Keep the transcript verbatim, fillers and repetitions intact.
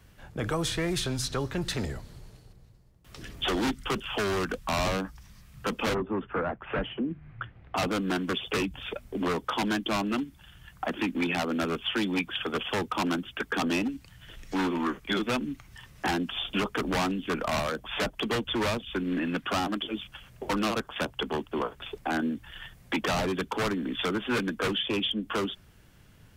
Negotiations still continue. So we put forward our proposals for accession. Other member states will comment on them. I think we have another three weeks for the full comments to come in. We will review them and look at ones that are acceptable to us in, in the parameters or not acceptable to us and be guided accordingly. So this is a negotiation process.